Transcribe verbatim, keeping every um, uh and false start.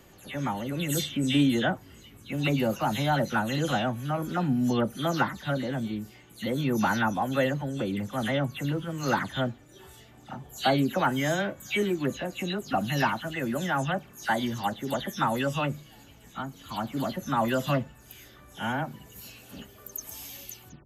cái màu nó giống như nước chili vậy đó. Nhưng bây giờ các bạn thấy ra lẹp lại với nước lại không? Nó nó mượt, nó lạc hơn để làm gì? Để nhiều bạn làm bóng ray nó không bị này, các bạn thấy không? Cái nước nó lạc hơn. Đó. Tại vì các bạn nhớ cái liquid đó, cái nước đậm hay lạc nó đều giống nhau hết. Tại vì họ chỉ bỏ chất màu vô thôi. Đó. Họ chỉ bỏ chất màu vô thôi. Đó.